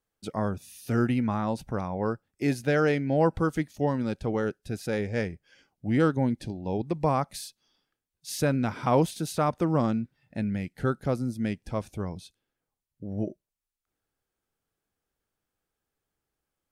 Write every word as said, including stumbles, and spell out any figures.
are thirty miles per hour? Is there a more perfect formula to where to say, hey, we are going to load the box, send the house to stop the run, and make Kirk Cousins make tough throws?